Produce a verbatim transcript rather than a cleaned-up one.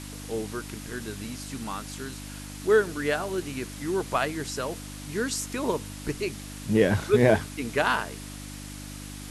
over compared to these two monsters, where in reality, if you were by yourself, you're still a big, yeah, good yeah. guy.